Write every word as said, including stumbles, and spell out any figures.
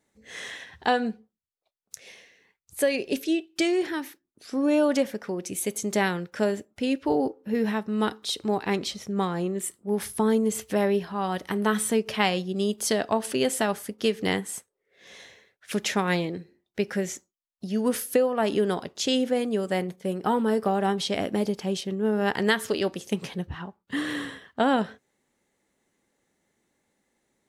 um, so if you do have real difficulty sitting down, because people who have much more anxious minds will find this very hard, and that's okay. You need to offer yourself forgiveness for trying, because you will feel like you're not achieving. You'll then think, oh my God, I'm shit at meditation. And that's what you'll be thinking about. Oh.